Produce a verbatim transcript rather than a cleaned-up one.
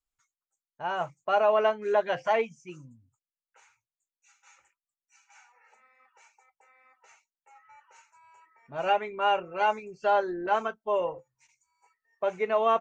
Ah, para walang lagasizing. Maraming maraming salamat po. Pag ginawa